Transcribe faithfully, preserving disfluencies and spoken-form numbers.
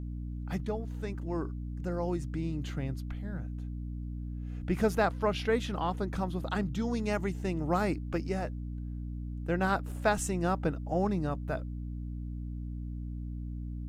I don't think we're they're always being transparent. Because that frustration often comes with, I'm doing everything right, but yet they're not fessing up and owning up that